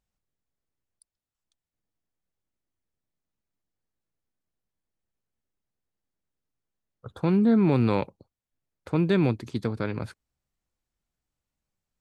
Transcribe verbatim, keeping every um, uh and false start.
トンデン門の、トンデン門って聞いたことあります？